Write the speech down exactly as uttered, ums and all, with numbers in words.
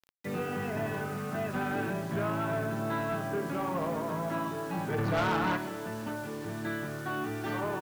The time, oh,